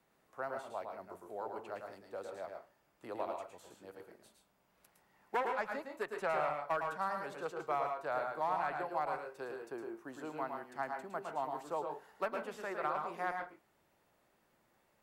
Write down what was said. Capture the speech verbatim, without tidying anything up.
premise like number four, which I think does have theological significance. Well, I think that uh, our time is just about uh, gone. I don't want to, to presume on your time too much longer, so let me just say that I'll be happy